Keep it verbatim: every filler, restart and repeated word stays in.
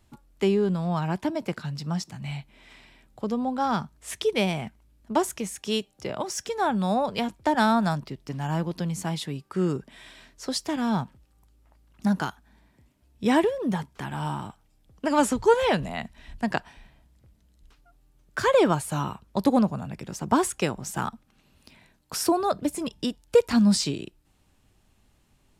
っていうのを改めて感じましたね。子供が好きでバスケ好きって「お好きなの？やったら?」なんて言って習い事に最初行く。そしたらなんかやるんだったらなんかまあそこだよね。なんか彼はさ男の子なんだけどさバスケをさその別に行って楽しい